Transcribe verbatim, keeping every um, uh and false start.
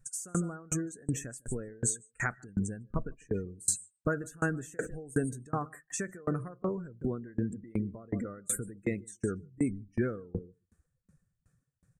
sun loungers and chess players, captains and puppet shows. By the time the ship pulls into dock, Chico and Harpo have blundered into being bodyguards for the gangster Big Joe.